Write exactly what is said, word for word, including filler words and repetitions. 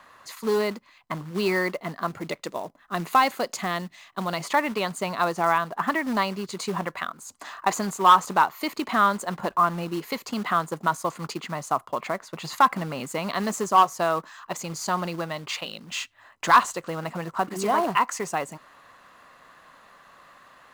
It's fluid and weird and unpredictable. I'm five foot ten, and when I started dancing, I was around one hundred ninety to two hundred pounds. I've since lost about fifty pounds and put on maybe fifteen pounds of muscle from teaching myself pole tricks, which is fucking amazing. And this is also, I've seen so many women change drastically when they come into the club because yeah. you're like exercising.